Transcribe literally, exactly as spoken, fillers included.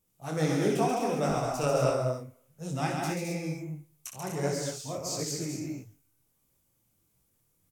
I mean, you're talking about, uh, this is nineteen, I guess, what, sixty,